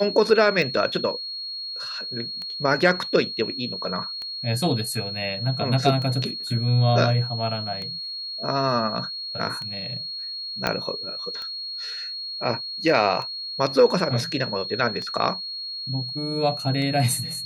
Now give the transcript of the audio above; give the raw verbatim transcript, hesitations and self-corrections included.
骨ラーメンとはちょっと真逆と言ってもいいのかな。えー、そうですよね。なんか、うん、なかなかちょっと自分はあまりハマらない。ああ。ですね。なるほど、なるほど。あ、じゃあ、松岡さんの好きなものって何ですか？僕はカレーライスです。